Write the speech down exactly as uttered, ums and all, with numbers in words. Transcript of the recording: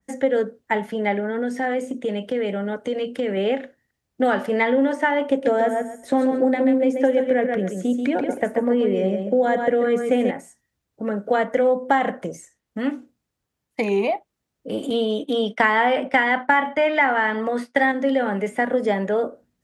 pero al final uno no sabe si tiene que ver o no tiene que ver. No, al final uno sabe que todas son una misma historia, pero al principio está como dividida en cuatro escenas, como en cuatro partes. ¿Mm? Sí. Y, y, y cada, cada parte la van mostrando y la van desarrollando